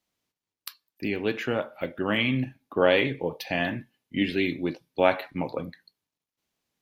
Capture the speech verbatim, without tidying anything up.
The elytra are green, grey or tan, usually with black mottling.